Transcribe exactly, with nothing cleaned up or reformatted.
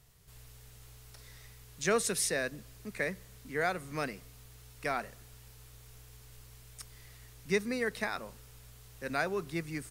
Joseph said, okay, you're out of money. Got it. Give me your cattle, and I will give you